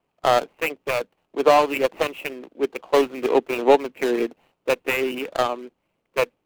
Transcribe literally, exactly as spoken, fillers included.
uh, think that with all the attention with the closing the open enrollment period, that they um, that